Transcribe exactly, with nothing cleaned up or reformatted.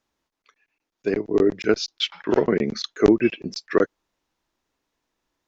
They were just drawings, coded instructions.